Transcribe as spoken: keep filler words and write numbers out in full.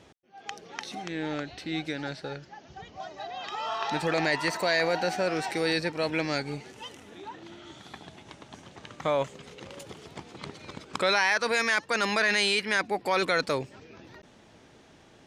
ठीक है ना सर, मैं थोड़ा मैचेस को आया हुआ था सर, उसकी वजह से प्रॉब्लम आ गई। हाँ कल आया तो भैया मैं आपका नंबर है ना, ये मैं आपको कॉल करता हूँ।